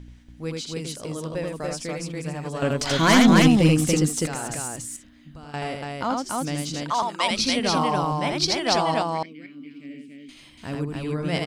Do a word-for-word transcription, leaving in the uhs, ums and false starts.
which is a little bit frustrating because I have a lot of timely things to discuss. But I'll just mention, I'll mention it all, mention it all. I would be remiss